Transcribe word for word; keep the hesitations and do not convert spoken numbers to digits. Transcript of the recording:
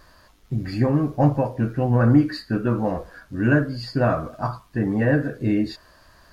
Xiong remporte le tournoi mixte devant Vladislav Artemiev et